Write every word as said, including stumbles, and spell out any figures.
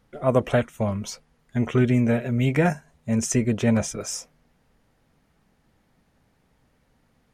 other platforms, including the Amiga and Sega Genesis.